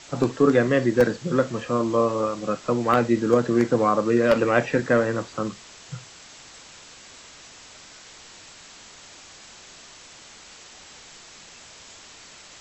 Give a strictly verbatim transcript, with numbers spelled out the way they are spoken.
دكتور جامعي بيدرس بيقول لك ما شاء الله مرتبه معدي دلوقتي ويركب عربية اللي معاه في شركة هنا في سنة.